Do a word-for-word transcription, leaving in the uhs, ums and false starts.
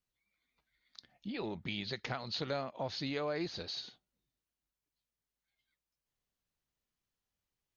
You'll be the counselor of the Oasis.